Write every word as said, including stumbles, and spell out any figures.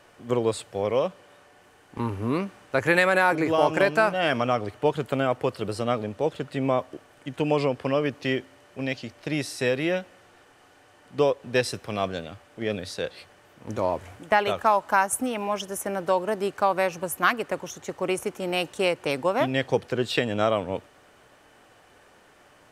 vrlo sporo. Dakle, nema naglih pokreta? Nema naglih pokreta, nema potrebe za naglim pokretima i tu možemo ponoviti u nekih tri serije do deset ponavljanja u jednoj seriji. Dobro. Da li kao kasnije može da se nadogradi i kao vežba snage, tako što će koristiti neke tegove? I neko opterećenje, naravno.